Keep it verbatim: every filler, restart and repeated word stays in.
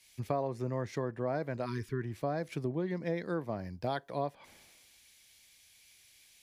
and follows the North Shore Drive and I thirty-five to the William A. Irvine, docked off